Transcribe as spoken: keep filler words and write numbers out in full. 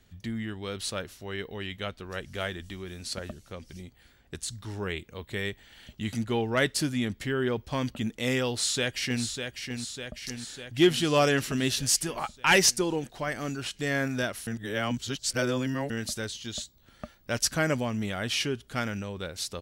do your website for you, or you got the right guy to do it inside your company. It's great, okay? You can go right to the Imperial Pumpkin Ale section, section, section, section. Gives you a lot of information. Still, I, I still don't quite understand that. That's just, that's kind of on me. I should kind of know that stuff.